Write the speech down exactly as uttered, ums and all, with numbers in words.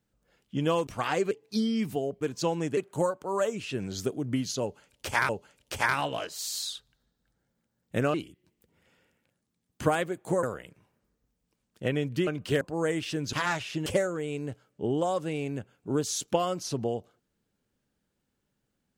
You know, private evil, but it's only the corporations that would be so cal- callous. And indeed, private corporating, and indeed corporations passionate, caring, loving, responsible,